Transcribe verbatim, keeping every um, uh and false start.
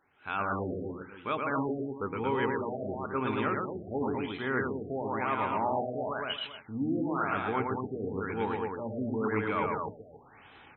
Hallelujah. Well, family, the glory of God is filling the earth. The Holy Spirit is pouring out on all flesh. You and I are going to feel the glory everywhere we go.